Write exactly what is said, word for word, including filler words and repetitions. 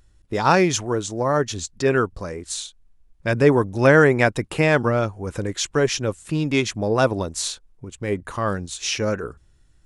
The eyes were as large as dinner plates, and they were glaring at the camera with an expression of fiendish malevolence which made Carnes shudder.